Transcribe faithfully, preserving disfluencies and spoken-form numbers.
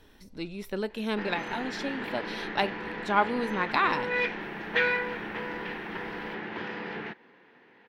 They used to look at him and be like, oh shit, so, like, Ja Rule is my guy.